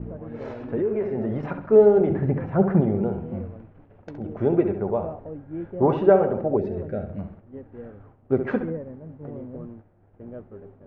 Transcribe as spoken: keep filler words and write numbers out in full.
자, 여기에서 이제 이 사건이 터진 가장 큰 이유는 음. 이 구영배 대표가 이 시장을 좀 보고 있으니까 음. 우리 큐